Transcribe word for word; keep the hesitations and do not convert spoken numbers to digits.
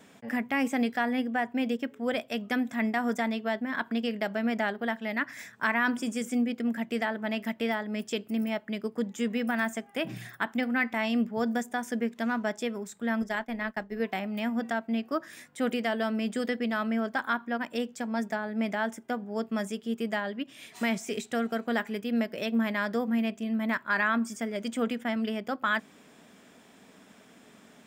खट्टा हिस्सा निकालने के बाद में देखिए पूरे एकदम ठंडा हो जाने के बाद में अपने के एक डब्बे में दाल को रख लेना। आराम से जिस दिन भी तुम खट्टी दाल बने, खट्टी दाल में, चटनी में अपने को कुछ भी बना सकते। अपने को ना टाइम बहुत बचता, सुबह एकदम ना बचे स्कूल हम जाते ना, कभी भी टाइम नहीं होता अपने को। छोटी दालों में जो तो पिनाव में होता, आप लोग एक चम्मच दाल में डाल सकते हो। बहुत मज़े की थी दाल भी, मैं ऐसे स्टोर करके रख लेती। मेरे को एक महीना, दो महीने, तीन महीना आराम से चल जाती। छोटी फैमिली है तो पाँच